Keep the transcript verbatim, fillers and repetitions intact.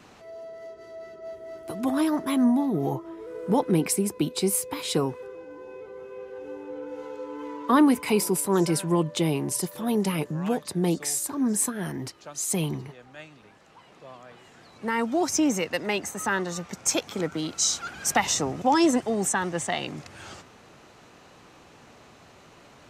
But why aren't there more? What makes these beaches special? I'm with coastal scientist Rod Jones to find out what makes some sand sing. Now, what is it that makes the sand at a particular beach special? Why isn't all sand the same?